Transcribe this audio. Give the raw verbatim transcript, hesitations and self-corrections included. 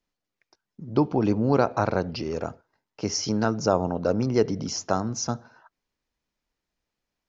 Dopo le mura a raggiera, che si innalzavano da miglia di distanza,